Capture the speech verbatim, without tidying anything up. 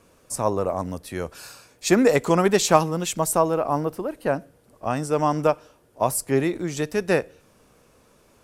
masalları anlatıyor. Şimdi ekonomide şahlanış masalları anlatılırken aynı zamanda asgari ücrete de